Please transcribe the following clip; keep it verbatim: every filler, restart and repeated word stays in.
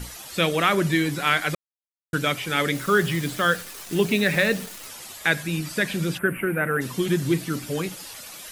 So what I would do is, I, as an introduction, I would encourage you to start looking ahead at the sections of Scripture that are included with your points.